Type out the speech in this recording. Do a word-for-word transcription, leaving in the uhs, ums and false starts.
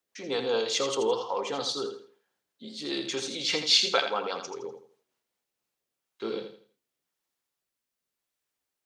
去年的销售额好像是一就是一千七百万辆左右。对。